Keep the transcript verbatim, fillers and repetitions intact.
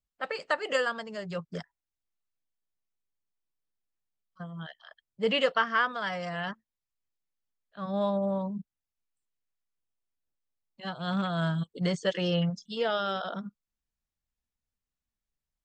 Tapi tapi udah lama tinggal di Jogja. Oh, jadi udah paham lah ya. Oh, ya, heeh, udah sering. Iya.